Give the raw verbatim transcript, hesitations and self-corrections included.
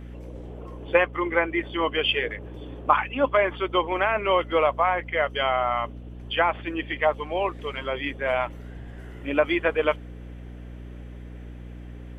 sempre un grandissimo piacere. Ma io penso che dopo un anno il Viola Park abbia già significato molto nella vita, nella vita della